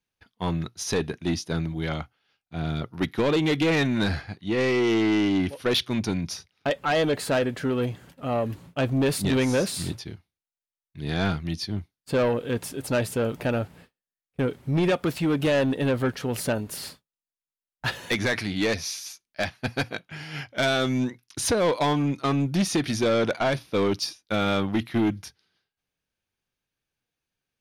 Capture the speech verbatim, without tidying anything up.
on said list, and we are uh, recording again. Yay! Well, fresh content. I, I am excited, truly. Um, I've missed yes, doing this. Me too. Yeah, me too. So it's it's nice to kind of you know meet up with you again in a virtual sense. Exactly. Yes. um, so on on this episode, I thought uh, we could